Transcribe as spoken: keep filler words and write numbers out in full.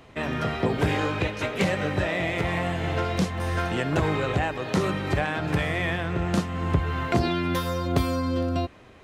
But we'll get together then. You know we'll have a good time then.